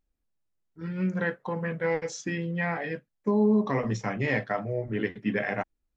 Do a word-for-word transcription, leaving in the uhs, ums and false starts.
Hmm, rekomendasinya itu kalau misalnya ya kamu milih di daerah